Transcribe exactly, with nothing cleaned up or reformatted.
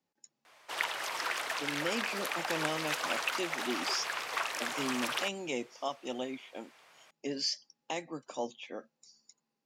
The major economic activities of the Mahenge population is agriculture.